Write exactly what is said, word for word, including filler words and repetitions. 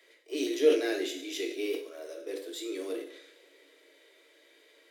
Il giornale ci dice che con Adalberto Signore